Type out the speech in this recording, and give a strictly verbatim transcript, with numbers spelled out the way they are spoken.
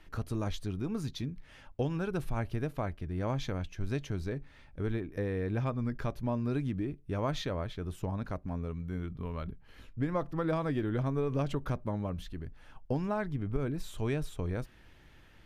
katılaştırdığımız için onları da fark ede fark ede yavaş yavaş çöze çöze böyle e, lahananın katmanları gibi yavaş yavaş ya da soğanın katmanları mı denir normalde. Benim aklıma lahana geliyor. Lahanada daha çok katman varmış gibi. Onlar gibi böyle soya soya